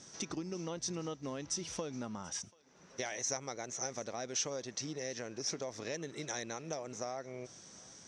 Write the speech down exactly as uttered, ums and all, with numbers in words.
die Gründung neunzehnhundertneunzig folgendermaßen. Ja, ich sag mal ganz einfach, drei bescheuerte Teenager in Düsseldorf rennen ineinander und sagen,